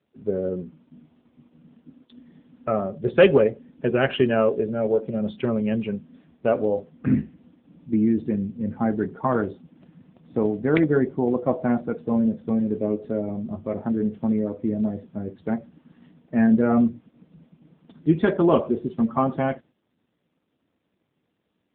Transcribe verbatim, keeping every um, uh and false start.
the uh, the Segway has actually now is now working on a Stirling engine that will be used in in hybrid cars. So very very cool. Look how fast that's going. It's going at about um, about one hundred twenty R P M, I, I expect. And um, do take a look. This is from Contact.